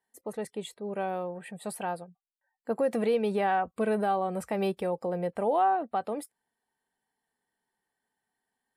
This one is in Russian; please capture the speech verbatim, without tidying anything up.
После скетч-тура, в общем, все сразу. Какое-то время я порыдала на скамейке около метро, потом